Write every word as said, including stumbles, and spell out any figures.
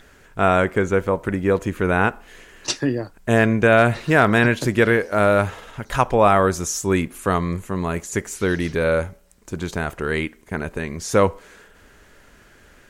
because uh, I felt pretty guilty for that. yeah. And uh, yeah, I managed to get a, a, a couple hours of sleep from, from like six thirty to, to just after eight kind of thing. So